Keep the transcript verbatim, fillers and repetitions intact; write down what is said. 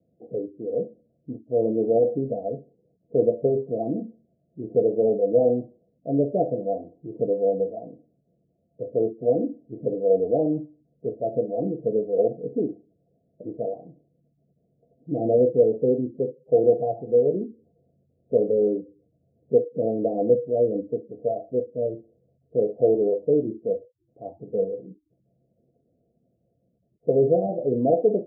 case here. He's rolling a roll two dice. So the first one, you could have rolled a one, and the second one, you could have rolled a one. The first one, you could have rolled a one. The second one, you could have rolled a two, and so on. Now notice there are thirty-six total possibilities. So there's six going down this way and six across this way, for a total of thirty-six possibilities. So we have a multiple